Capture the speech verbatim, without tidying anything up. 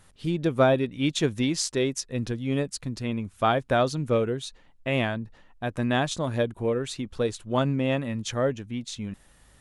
He divided each of these states into units containing five thousand voters, and, at the national headquarters, he placed one man in charge of each unit.